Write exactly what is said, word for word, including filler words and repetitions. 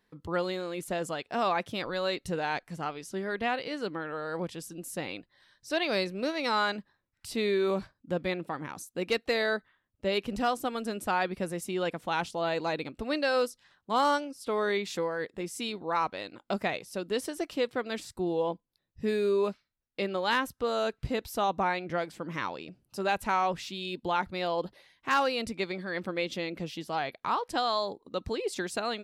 brilliantly says like, oh, I can't relate to that because obviously her dad is a murderer, which is insane. So anyways, moving on to the abandoned farmhouse. They get there. They can tell someone's inside because they see like a flashlight lighting up the windows. Long story short, they see Robin. Okay, so this is a kid from their school who, in the last book, Pip saw buying drugs from Howie. So that's how she blackmailed Howie into giving her information because she's like, I'll tell the police you're selling